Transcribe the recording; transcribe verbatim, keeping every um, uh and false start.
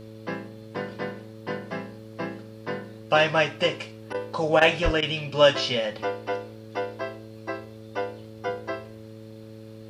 by my thick, coagulating bloodshed.